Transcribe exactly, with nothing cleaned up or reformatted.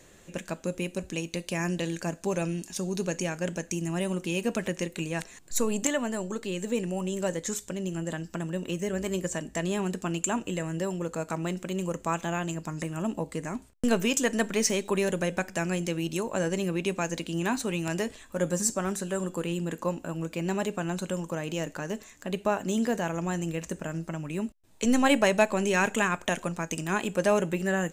Paper cup, paper plate, candle, கற்பூரம், so ஊதுபத்தி, அகர்பத்தி, இந்த மாதிரி உங்களுக்கு ஏகப்பட்டது இருக்கு இல்லையா. ஸோ இதில் வந்து உங்களுக்கு எது வேணுமோ நீங்கள் அதை சூஸ் பண்ணி நீங்கள் வந்து ரன் பண்ண முடியும். எது வந்து நீங்கள் தனியாக வந்து பண்ணிக்கலாம், இல்லை வந்து உங்களுக்கு கம்பைன் பண்ணி நீங்கள் ஒரு பார்ட்னராக நீங்கள் பண்ணுறீங்கனாலும் ஓகே தான். நீங்கள் வீட்டில் இருந்தபடியே செய்யக்கூடிய ஒரு பைபேக் தாங்க இந்த வீடியோ. அதாவது நீங்கள் வீடியோ பார்த்துருக்கீங்கன்னா ஸோ நீங்கள் வந்து ஒரு பிஸ்னஸ் பண்ணணும்னு சொல்லிட்டு உங்களுக்கு ஒரு எய்ம் இருக்கும், உங்களுக்கு என்ன மாதிரி பண்ணலாம்னு சொல்லிட்டு உங்களுக்கு ஒரு ஐடியா இருக்காது. கண்டிப்பாக நீங்கள் தாராளமாக நீங்கள் எடுத்து ரன் பண்ண முடியும். இந்த மாதிரி பைபேக் வந்து யாருக்கெல்லாம் ஆப்டாக இருக்கும்னு பார்த்தீங்கன்னா, இப்போ தான் ஒரு பிகினராக